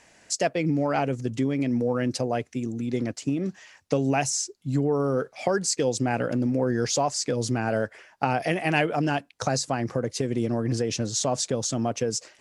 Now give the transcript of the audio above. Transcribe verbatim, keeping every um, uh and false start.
stepping more out of the doing and more into like the leading a team, the less your hard skills matter and the more your soft skills matter. Uh, and and I, I'm not classifying productivity and organization as a soft skill so much as